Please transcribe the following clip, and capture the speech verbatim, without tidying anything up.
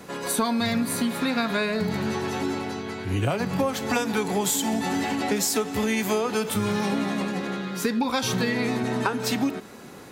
sans même siffler un verre. Il a les poches pleines de gros sous et se prive de tout. C'est pour acheter un petit bout de